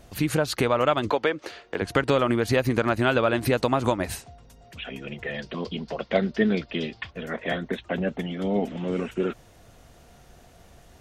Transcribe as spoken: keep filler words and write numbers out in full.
Cifras que valoraba en COPE el experto de la Universidad Internacional de Valencia, Tomás Gómez. Pues ha habido un incremento importante en el que, desgraciadamente, España ha tenido uno de los peores